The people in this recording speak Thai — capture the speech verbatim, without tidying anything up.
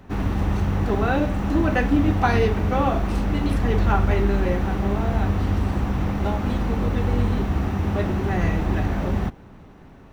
แต่ว่าถ้าวันนั้นพี่ไม่ไปมันก็ไม่มีใครพาไปเลยค่ะเพราะว่าน้องพี่เขาก็ไม่ได้มาดูแลแล้ว